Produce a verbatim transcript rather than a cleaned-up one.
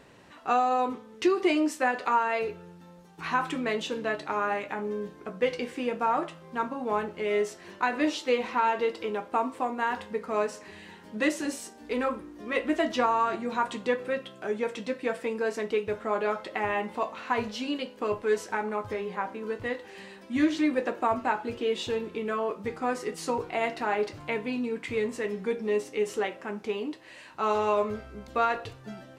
Um, two things that I have to mention that I am a bit iffy about. Number one is I wish they had it in a pump format, because this is, you know, with a jar you have to dip it, uh, you have to dip your fingers and take the product, and for hygienic purpose I'm not very happy with it. Usually with a pump application, you know, because it's so airtight, every nutrients and goodness is like contained, um, but